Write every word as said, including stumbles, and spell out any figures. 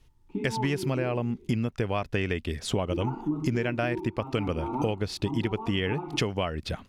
S B S Malayalam ഇന്നത്തെ വാർത്തയിലേക്ക് സ്വാഗതം. ഇന്ന് രണ്ടായിരത്തി പത്തൊൻപത് ഓഗസ്റ്റ് ഇരുപത്തിയേഴ് ചൊവ്വാഴ്ച.